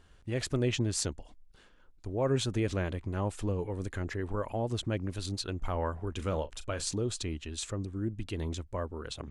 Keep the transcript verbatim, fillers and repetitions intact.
The explanation is simple. The waters of the Atlantic now flow over the country where all this magnificence and power were developed by slow stages from the rude beginnings of barbarism.